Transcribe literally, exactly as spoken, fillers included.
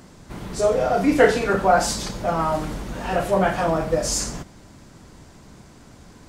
So a v thirteen request um, had a format kind of like this.